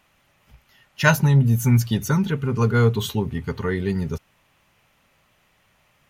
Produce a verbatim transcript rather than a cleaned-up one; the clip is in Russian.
Частные медицинские центры предлагают услуги, которые или недоступны,